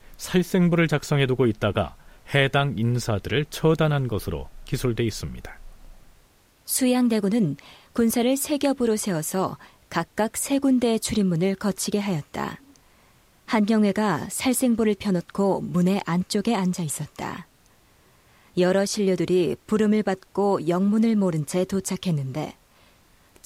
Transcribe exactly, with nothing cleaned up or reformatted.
살생부를 작성해두고 있다가 해당 인사들을 처단한 것으로 기술돼 있습니다. 수양대군은 군사를 세 겹으로 세워서 각각 세 군데의 출입문을 거치게 하였다. 한경회가 살생부를 펴놓고 문의 안쪽에 앉아 있었다. 여러 신료들이 부름을 받고 영문을 모른 채 도착했는데